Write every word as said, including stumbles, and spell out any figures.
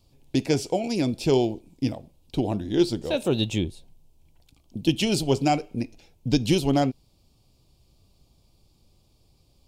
because only until, you know, two hundred years ago. Except for the Jews. The Jews was not, the Jews were not